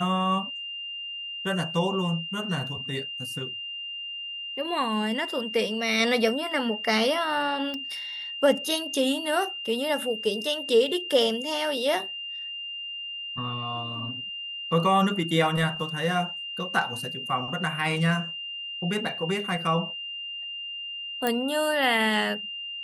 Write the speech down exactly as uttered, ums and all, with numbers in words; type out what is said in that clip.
nó rất là tốt luôn, rất là thuận tiện thật sự. Đúng rồi, nó thuận tiện mà nó giống như là một cái um, vật trang trí nữa, kiểu như là phụ kiện trang trí đi kèm theo vậy á. Ờ, tôi có nước video nha, tôi thấy ờ, cấu tạo của sạc dự phòng rất là hay nha, không biết bạn có biết hay không. Hình như là